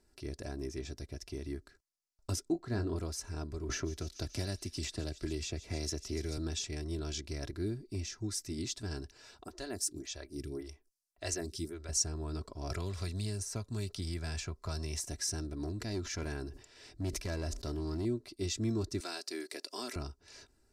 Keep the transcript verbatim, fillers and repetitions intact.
kért elnézéseteket kérjük. Az ukrán-orosz háború sújtotta keleti kistelepülések helyzetéről mesél Nyilas Gergő és Huszti István, a Telex újságírói. Ezen kívül beszámolnak arról, hogy milyen szakmai kihívásokkal néztek szembe munkájuk során, mit kellett tanulniuk, és mi motivált őket arra,